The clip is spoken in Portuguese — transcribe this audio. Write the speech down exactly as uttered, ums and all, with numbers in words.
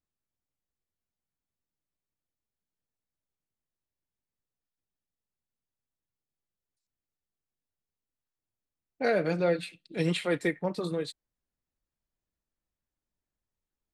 É, é verdade. A gente vai ter quantas noites?